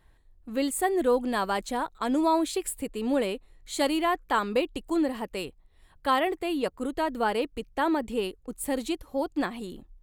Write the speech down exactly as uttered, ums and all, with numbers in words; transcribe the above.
Wilson रोग नावाच्या अनुवांशिक स्थितीमुळे शरीरात तांबे टिकून राहते, कारण ते यकृताद्वारे पित्तामध्ये उत्सर्जित होत नाही.